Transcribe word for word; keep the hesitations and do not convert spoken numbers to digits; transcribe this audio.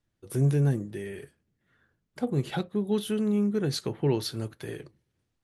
全然ないんで、多分ひゃくごじゅうにんぐらいしかフォローしてなくて、